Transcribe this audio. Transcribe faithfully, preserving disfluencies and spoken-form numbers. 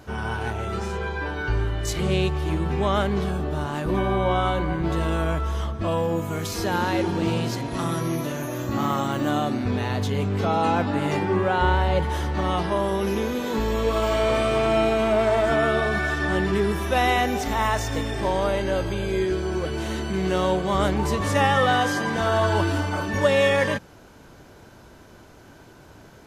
Take you wonder by wonder, over, sideways, and under, on a magic carpet ride, a whole new world, a new fantastic point of view. No one to tell us no, or where to